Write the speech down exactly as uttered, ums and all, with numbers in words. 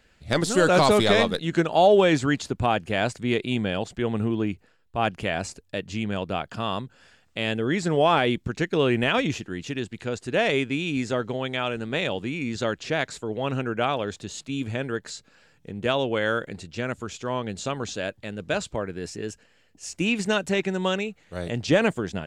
Hemisphere no, Coffee, okay. I love it. You can always reach the podcast via email, Spielman Hooley podcast at gmail dot com. And the reason why, particularly now you should reach it, is because today these are going out in the mail. These are checks for one hundred dollars to Steve Hendricks in Delaware and to Jennifer Strong in Somerset. And the best part of this is Steve's not taking the money, right, and Jennifer's not